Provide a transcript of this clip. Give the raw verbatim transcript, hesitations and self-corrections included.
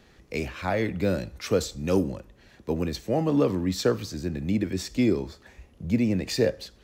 A hired gun trusts no one, but when his former lover resurfaces in the need of his skills, Gideon accepts.